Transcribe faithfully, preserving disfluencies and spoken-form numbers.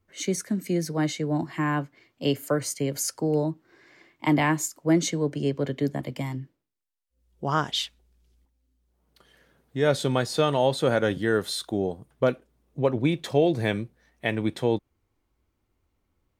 She's confused why she won't have a first day of school and asks when she will be able to do that again. Wash. Yeah, so my son also had a year of school, but what we told him and we told